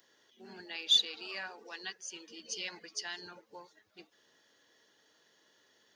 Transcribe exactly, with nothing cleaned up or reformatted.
w'Umunayigeriya wanatsindiye igihembo cya Nobel nibwo